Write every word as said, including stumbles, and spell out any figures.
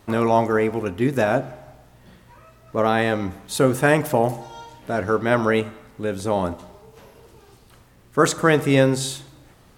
no longer able to do that, but I am so thankful that her memory lives on. First Corinthians